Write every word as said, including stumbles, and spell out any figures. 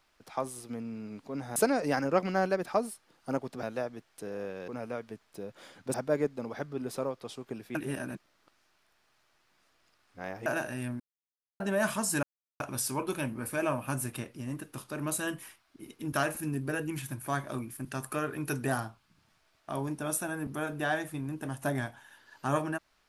حظ من كونها، بس انا يعني رغم انها لعبه حظ انا كنت بحبها لعبه آه، كونها لعبه آه، بس بحبها جدا وبحب الاثاره والتشويق اللي فيها. ايه انا، معايا لا حقيقي. لا هي قد ما هي حظ، لا لا، بس برضه كان بيبقى فيها لمحات ذكاء. يعني انت بتختار مثلا، انت عارف ان البلد دي مش هتنفعك قوي، فانت هتقرر امتى تبيعها. او انت مثلا البلد دي عارف ان انت محتاجها على الرغم انها